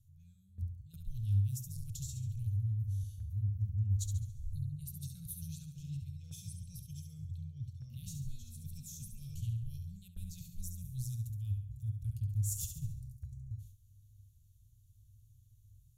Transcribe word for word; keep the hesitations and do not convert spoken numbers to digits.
Japonia, więc to zobaczycie jutro u, u, u, u Maćka. U mnie spodziewałem się, że tam przyjdzie. Ja się złota spodziewałem, bo to młotka. Ja się boję, że złote trzy bloki, bo u mnie będzie chyba znowu Z dwa, te takie paski.